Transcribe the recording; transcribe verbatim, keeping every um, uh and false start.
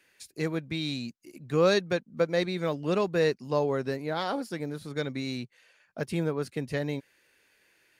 It would be good, but but maybe even a little bit lower than, you know, I was thinking this was gonna be a team that was contending